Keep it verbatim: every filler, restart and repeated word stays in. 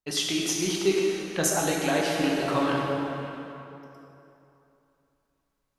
Es ist stets wichtig, dass alle gleich viel bekommen.